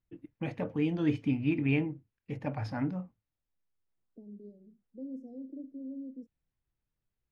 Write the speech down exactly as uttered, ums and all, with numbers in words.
no está pudiendo distinguir bien qué está pasando. También. Bueno, ¿sabes? Creo que es beneficioso